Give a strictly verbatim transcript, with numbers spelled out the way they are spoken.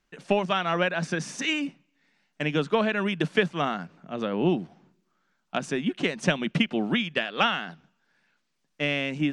fourth line I read, I said, see? And he goes, go ahead and read the fifth line. I was like, ooh. I said, you can't tell me people read that line. And he,